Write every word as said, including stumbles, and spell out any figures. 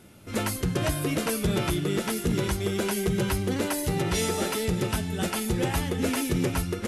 Necesităm